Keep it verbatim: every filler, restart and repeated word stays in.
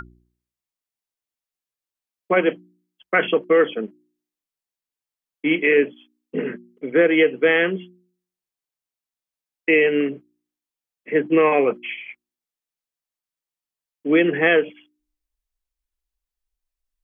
quite a special person. He is very advanced in his knowledge. Wynne has